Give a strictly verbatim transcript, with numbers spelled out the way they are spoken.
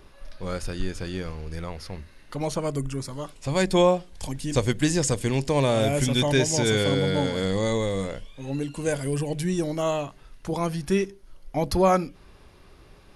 Ouais, ça y est, ça y est, on est là ensemble. Comment ça va, Doc Joe, ça va? Ça va et toi? Tranquille. Ça fait plaisir, ça fait longtemps la ouais, plume de test. Moment, euh... ça fait un moment, ouais. Ouais, ouais, ouais. On remet le couvert et aujourd'hui, on a pour invité Antoine